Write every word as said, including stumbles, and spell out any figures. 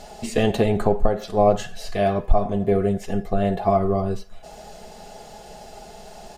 Centre incorporates large-scale apartment buildings and planned high-rise.